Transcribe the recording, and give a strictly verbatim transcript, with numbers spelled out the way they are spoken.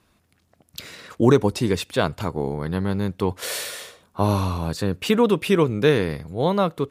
오래 버티기가 쉽지 않다고. 왜냐면은 또 아, 이제 피로도 피로인데 워낙 또